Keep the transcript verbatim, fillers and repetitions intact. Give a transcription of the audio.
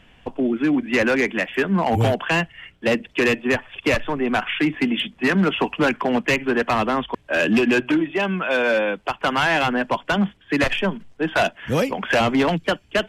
opposé au dialogue avec la Chine. On ouais. comprend la, que la diversification des marchés, c'est légitime, là, surtout dans le contexte de dépendance. Euh, le, le deuxième euh, partenaire en importance, c'est la Chine. C'est ça. Oui. Donc, c'est environ quatre